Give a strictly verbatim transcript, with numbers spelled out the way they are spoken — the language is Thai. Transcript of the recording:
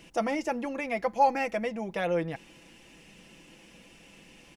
จะไม่ให้ฉันยุ่งได้ไงก็พ่อแม่แกไม่ดูแกเลยเนี่ย